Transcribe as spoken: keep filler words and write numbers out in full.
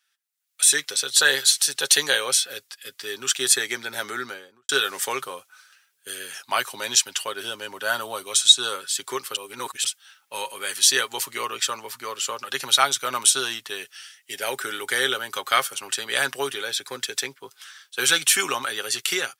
og sigter, så, så, så der tænker jeg også, at, at nu skal jeg til igennem den her mølle med, nu sidder der nogle folk og øh, micromanagement, tror jeg det hedder med moderne ord, ikke også, så sidder sekund for og, og verificerer, hvorfor gjorde du ikke sådan, hvorfor gjorde du sådan, og det kan man sagtens gøre, når man sidder i et, et afkølet lokale med en kop kaffe og sådan nogle ting, men jeg har en brøkdel af et sekund til at tænke på, så jeg er jo slet ikke i tvivl om, at jeg risikerer